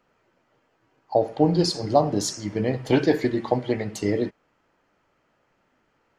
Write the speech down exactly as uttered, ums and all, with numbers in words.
Auf Bundes- und Landesebene tritt er für die Komplementäre